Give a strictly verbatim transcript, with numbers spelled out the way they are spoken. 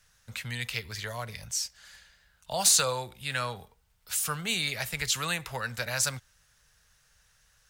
and communicate with your audience. Also, you know, for me, I think it's really important that as I'm